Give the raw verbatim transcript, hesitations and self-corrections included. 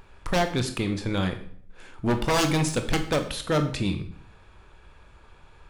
Practice game tonight. We'll play against a picked-up scrub team.